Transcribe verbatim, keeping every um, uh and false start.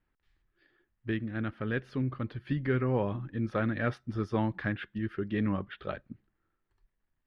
Wegen einer Verletzung konnte Figueroa in seiner ersten Saison kein Spiel für Genua bestreiten.